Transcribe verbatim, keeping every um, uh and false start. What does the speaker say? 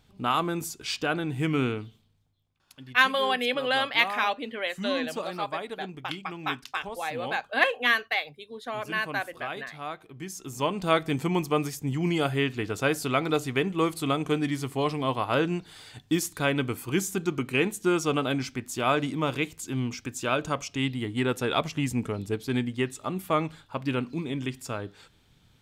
namens Sternenhimmel.อ่ะมึงวันนี้มึงเริ่มแอคเคาท์ Pinterest เลยแล้วมึงเข้าไปแบบปักๆไว้ว่าแบบเอ้ยงานแต่งที่กูชอบหน้าตาเป็นแบบไหน Freitag bis Sonntag, den fünfundzwanzigsten Juni erhältlich. Das heißt, solange das Event läuft, solange könnt ihr diese Forschung auch erhalten. Ist keine befristete, begrenzte, sondern eine Spezial, die immer rechts im Spezialtab steht, die ihr jederzeit abschließen könnt. Selbst wenn ihr die jetzt anfangt, habt ihr dann unendlich Zeit.